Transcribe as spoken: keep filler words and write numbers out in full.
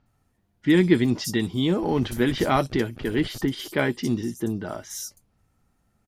Wer gewinnt denn hier und welche Art der Gerechtigkeit ist denn das?